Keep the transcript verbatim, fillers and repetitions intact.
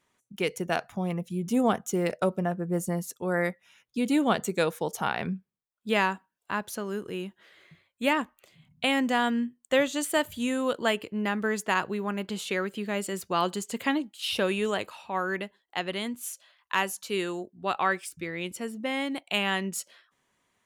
get to that point if you do want to open up a business or you do want to go full time. Yeah, absolutely. Yeah. And um, there's just a few like numbers that we wanted to share with you guys as well, just to kind of show you like hard evidence as to what our experience has been and